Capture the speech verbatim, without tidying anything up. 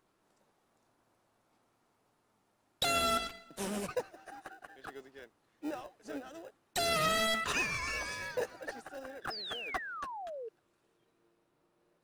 Here she goes again. No, is there another one? She still hit it pretty good.